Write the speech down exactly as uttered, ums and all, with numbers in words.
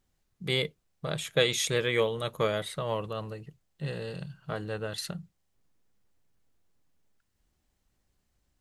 Bir başka işleri yoluna koyarsam oradan da e, halledersem.